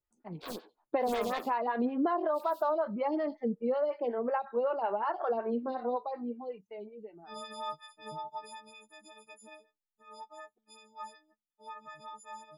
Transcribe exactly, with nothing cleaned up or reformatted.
Pero ven acá, la misma ropa todos los días en el sentido de que no me la puedo lavar, o la misma ropa, el mismo diseño y demás.